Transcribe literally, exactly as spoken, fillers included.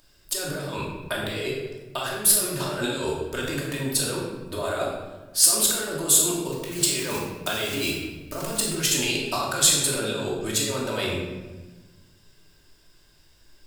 సత్యాగ్రహం అంటే అహింస విధానంలో ప్రతిఘటించడం ద్వారా సంస్కరణ కోసం ఒత్తిడి చేయడం అనేది ప్రపంచ దృష్టిని ఆకర్షించడంలో విజయవంతమైంది.